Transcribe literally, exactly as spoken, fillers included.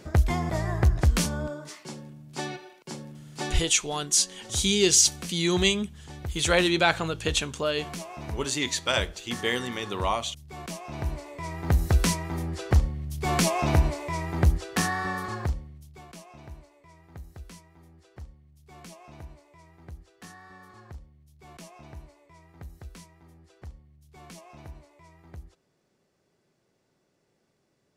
Pitch once. He is fuming. He's ready to be back on the pitch and play. What does he expect? He barely made the roster.